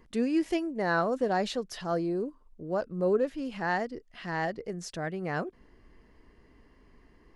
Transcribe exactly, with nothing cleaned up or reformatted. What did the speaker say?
Do you think now that I shall tell you what motive he had had in starting out?